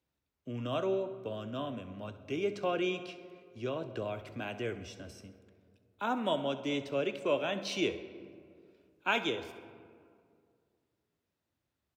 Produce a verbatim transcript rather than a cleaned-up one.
اونا رو با نام ماده تاریک یا دارک مدر میشناسیم. اما ماده تاریک واقعا چیه؟ اگه